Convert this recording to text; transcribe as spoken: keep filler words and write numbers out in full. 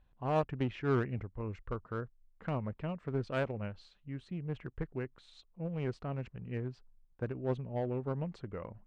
Ah, to be sure, interposed Perker. Come, account for this idleness. You see, Mister Pickwick's only astonishment is, that it wasn't all over months ago.